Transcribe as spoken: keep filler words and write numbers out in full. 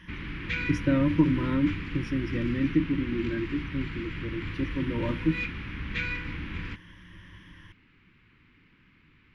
Estaba formada esencialmente por inmigrantes e intelectuales checoslovacos.